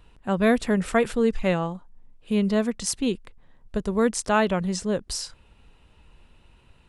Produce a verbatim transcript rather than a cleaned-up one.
Albert turned frightfully pale. He endeavoured to speak, but the words died on his lips.